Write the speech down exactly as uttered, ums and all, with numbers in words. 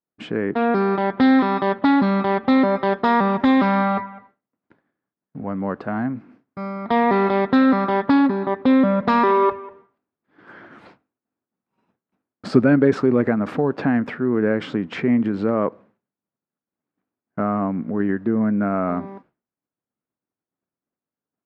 shape. One more time. So then basically like on the fourth time through, it actually changes up um, where you're doing uh,